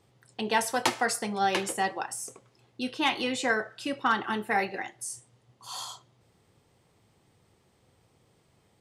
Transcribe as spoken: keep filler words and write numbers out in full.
And guess what the first thing the lady said was? You can't use your coupon on fragrance.